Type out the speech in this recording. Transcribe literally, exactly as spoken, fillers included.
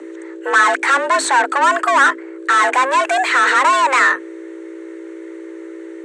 ᱢᱟᱞᱠᱷᱟᱢᱵᱚ ᱥᱚᱲᱠᱚᱣᱟᱱ ᱠᱚᱣᱟᱜ ᱟᱞᱜᱟ ᱧᱮᱞᱛᱮᱧ ᱦᱟᱦᱟᱲᱟᱭᱮᱱᱟ ᱾